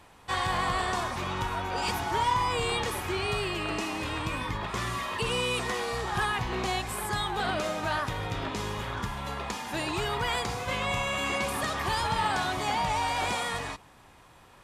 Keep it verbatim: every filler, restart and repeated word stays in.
It's plain to see, Eden Park makes summer rock for you and me. So come on in.